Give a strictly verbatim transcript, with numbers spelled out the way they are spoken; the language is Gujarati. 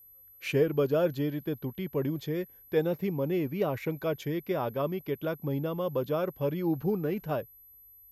શેરબજાર જે રીતે તૂટી પડ્યું છે, તેનાથી મને એવી આશંકા છે કે આગામી કેટલાક મહિનામાં બજાર ફરી ઊભું નહીં થાય.